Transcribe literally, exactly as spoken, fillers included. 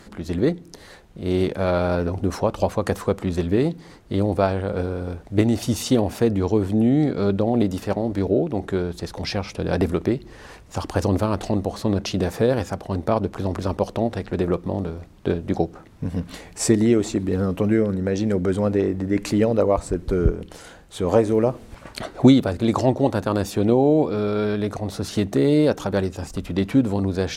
plus élevé, et euh, donc deux fois, trois fois, quatre fois plus élevé, et on va euh, bénéficier en fait du revenu euh, dans les différents bureaux, donc euh, c'est ce qu'on cherche à développer. Ça représente vingt à trente pour cent de notre chiffre d'affaires et ça prend une part de plus en plus importante avec le développement de, de, du groupe. Mmh. C'est lié aussi, bien entendu, on imagine, aux besoins des, des, des clients d'avoir cette, euh, ce réseau-là? Oui, parce que les grands comptes internationaux, euh, les grandes sociétés, à travers les instituts d'études, vont nous acheter